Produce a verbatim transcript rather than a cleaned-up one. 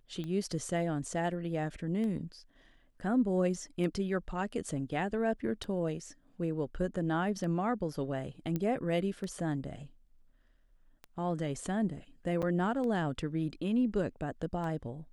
She used to say on Saturday afternoons, "Come, boys, empty your pockets and gather up your toys. We will put the knives and marbles away and get ready for Sunday." All day Sunday, they were not allowed to read any book but the Bible.